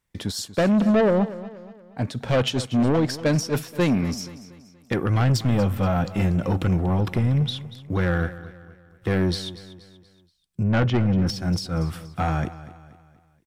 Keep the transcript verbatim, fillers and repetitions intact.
to spend more and to purchase more expensive things. It reminds me of uh, in open world games where there's nudging in the sense of uh,